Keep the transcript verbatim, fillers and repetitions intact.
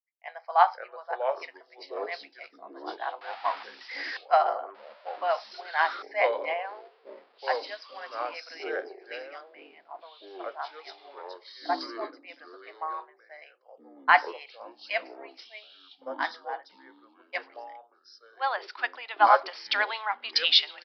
And the philosophy and the was philosophy I could get a conviction on every case, although I got them out. Uh, but when I sat uh, down, well, I just wanted to be able to, as you say, young man, although it's sometimes young woman, I just wanted to be able to look at mom and say, I did everything I knew how to do. Everything. Willis quickly developed a sterling reputation with